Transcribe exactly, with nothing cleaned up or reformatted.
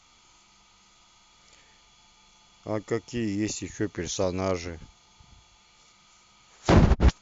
а какие есть еще персонажи